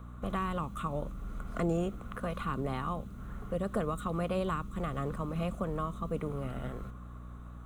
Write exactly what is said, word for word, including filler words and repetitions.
ไม่ได้หรอกเขาอันนี้เคยถามแล้วคือถ้าเกิดว่าเขาไม่ได้รับขนาดนั้นเขาไม่ให้คนนอกเข้าไปดูงาน